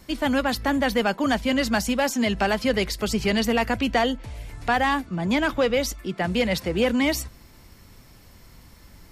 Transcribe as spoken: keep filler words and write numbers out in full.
Realiza nuevas tandas de vacunaciones masivas en el Palacio de Exposiciones de la capital para mañana jueves y también este viernes.